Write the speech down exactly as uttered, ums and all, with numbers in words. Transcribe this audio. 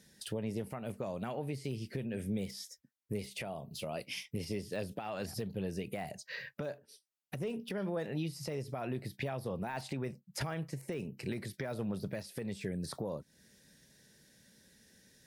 when he's in front of goal. Now, obviously, he couldn't have missed this chance, right? This is about as simple as it gets. But I think, do you remember when I used to say this about Lucas Piazon, that actually with time to think, Lucas Piazon was the best finisher in the squad.